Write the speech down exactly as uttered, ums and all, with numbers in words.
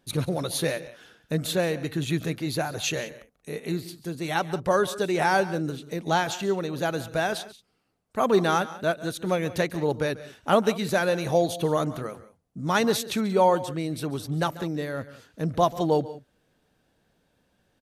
He's going to want to sit and say because you think he's out of shape. Is, does he have the burst that he had in the last year when he was at his best? Probably not. That, that's going to take a little bit. I don't think he's had any holes to run through. Minus two yards means there was nothing there, and Buffalo